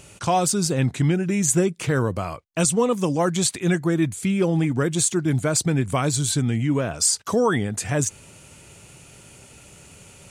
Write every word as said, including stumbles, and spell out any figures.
causes, and communities they care about. As one of the largest integrated fee-only registered investment advisors in the U S, Corient has